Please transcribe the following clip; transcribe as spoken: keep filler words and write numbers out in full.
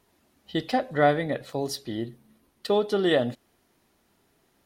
He kept driving at full speed, totally and